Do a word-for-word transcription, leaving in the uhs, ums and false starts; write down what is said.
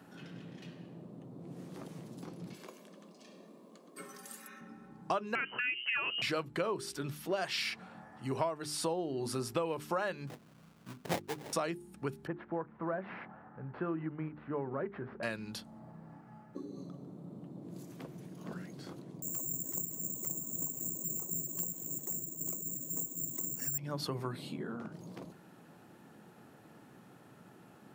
A knowledge of ghost and flesh. You harvest souls as though a friend. Scythe with pitchfork thresh until you meet your righteous end. All right. Anything else over here?